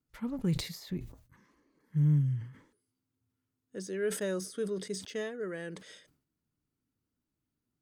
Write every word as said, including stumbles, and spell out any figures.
Probably too sweet. Hmm. Aziraphale swiveled his chair around.